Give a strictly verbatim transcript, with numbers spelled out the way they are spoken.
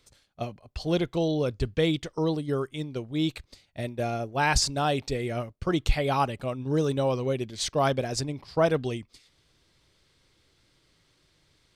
a, a political uh, debate earlier in the week, and uh, last night a, a pretty chaotic, and really no other way to describe it, as an incredibly